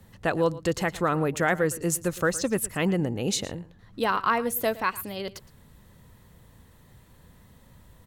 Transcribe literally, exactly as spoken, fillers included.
that will detect wrong-way drivers is the first of its kind in the nation. Yeah, I was so fascinated.